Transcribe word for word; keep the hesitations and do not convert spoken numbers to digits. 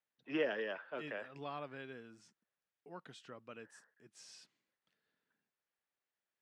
Yeah, yeah, It, okay. a lot of it is orchestra, but it's it's